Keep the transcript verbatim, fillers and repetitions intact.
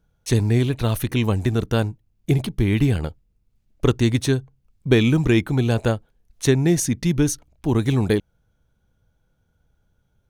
ചെന്നൈയിലെ ട്രാഫിക്കിൽ വണ്ടി നിർത്താൻ എനിക്ക് പേടിയാണ്, പ്രത്യേകിച്ച് ബെല്ലും ബ്രേക്കും ഇല്ലാത്ത ചെന്നൈ സിറ്റി ബസ് പുറകിലുണ്ടേൽ.